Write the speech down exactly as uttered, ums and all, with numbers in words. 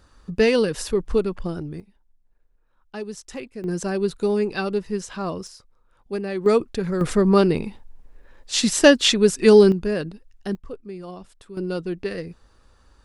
Bailiffs were put upon me. I was taken as I was going out of his house, when I wrote to her for money. She said she was ill in bed, and put me off to another day.